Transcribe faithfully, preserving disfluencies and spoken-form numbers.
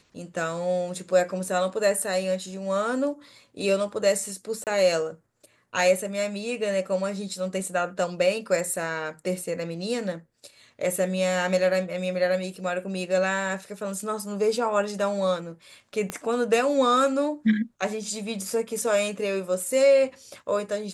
Então, tipo, é como se ela não pudesse sair antes de um ano e eu não pudesse expulsar ela. Aí essa minha amiga, né, como a gente não tem se dado tão bem com essa terceira menina, essa minha a melhor, am- a minha melhor amiga que mora comigo, ela fica falando assim, nossa, não vejo a hora de dar um ano. Porque quando der um ano, a gente divide isso aqui só entre eu e você, ou então a gente